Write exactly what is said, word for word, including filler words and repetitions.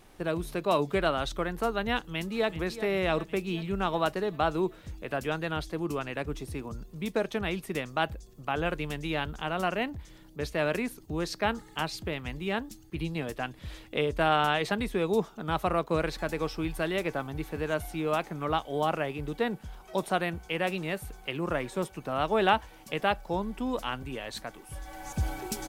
Erakusteko aukera da askorentzat, baina mendiak beste aurpegi ilunago bat ere badu eta joan den asteburuan erakutsi zigun. Bi pertsona hil ziren, bat Balerdi mendian Aralarren, bestea berriz Huescan Aspe mendian Pirineoetan. Eta esan dizuegu Nafarroako erreskateko suhiltzaileak eta mendi federazioak nola oharra egin duten, hotzaren eraginez elurra izoztuta dagoela eta kontu handia eskatuz.